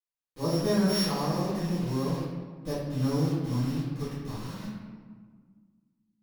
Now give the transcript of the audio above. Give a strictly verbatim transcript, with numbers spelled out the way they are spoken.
Was there a sorrow in the world that no money could buy?